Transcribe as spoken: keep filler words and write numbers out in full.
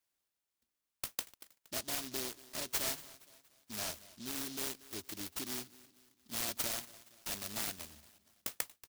kpakpando ọcha nọ n'ime okirikiri na-acha anụnụ anụnụ.